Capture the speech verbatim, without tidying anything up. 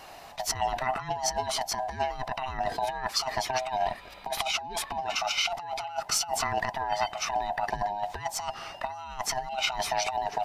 Специальная программа заносится данные по паролю хозяев всех осужденных, после чего с помощью считывателя к сенсорам, которые заключенные прокладывают пальцы, проверяется наличие осужденных